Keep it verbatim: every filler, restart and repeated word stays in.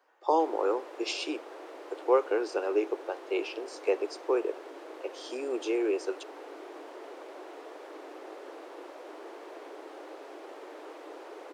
Palm oil is cheap, but workers on illegal plantations get exploited, and huge areas of